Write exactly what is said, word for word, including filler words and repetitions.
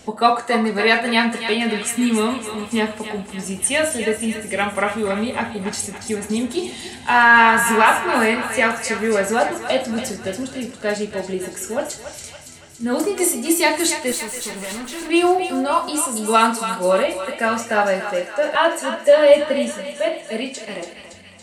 Поколката е невероятна, нямам търпение да го снимам в някаква композиция. Следете инстаграм профила ми, ако обичате такива снимки. А, златно е, цялото червило е златно. Ето го цветът му, ще ви покажа и по-близък свърч. На устните седи сякаш ще с червено червило, но и с гланц отгоре, така остава ефекта, а цвета е трийсет и пет Rich Red.